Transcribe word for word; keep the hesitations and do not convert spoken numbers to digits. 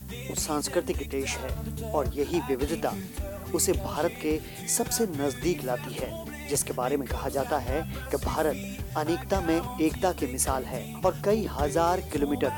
वो सांस्कृतिक देश है और यही विविधता उसे भारत के सबसे नजदीक लाती है, जिसके बारे में कहा जाता है कि भारत अनेकता में एकता की मिसाल है और कई हजार किलोमीटर